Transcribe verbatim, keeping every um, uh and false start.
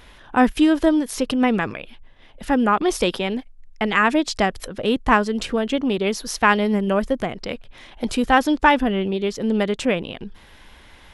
are a few of them that stick in my memory. If I'm not mistaken, an average depth of eight thousand two hundred meters was found in the North Atlantic and two thousand five hundred meters in the Mediterranean.